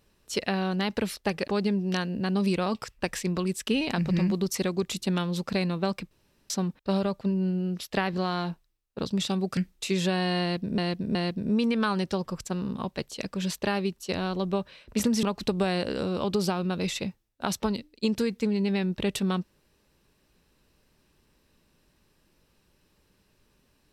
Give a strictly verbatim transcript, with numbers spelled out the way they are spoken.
najprv tak pôjdem na, na nový rok, tak symbolicky a mm-hmm. potom budúci rok určite mám s Ukrajinou veľké. Som toho roku strávila, rozmýšľam v Ukrajine, mm. čiže me, me, minimálne toľko chcem opäť akože stráviť, lebo myslím si, že v roku to bude o dosť zaujímavejšie. Aspoň intuitívne neviem, prečo mám